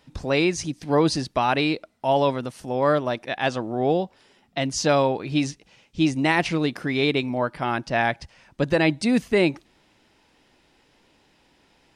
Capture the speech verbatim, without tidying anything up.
plays, he throws his body all over the floor, like as a rule. And so he's he's naturally creating more contact. But then I do think